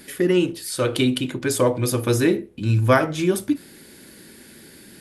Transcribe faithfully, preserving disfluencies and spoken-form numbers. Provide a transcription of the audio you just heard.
diferente. Só que aí o que, que o pessoal começou a fazer? Invadir hospital.